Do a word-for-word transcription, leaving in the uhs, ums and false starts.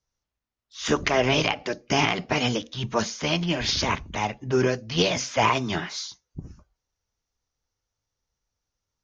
Su carrera total para el equipo senior Shakhtar duró diez años.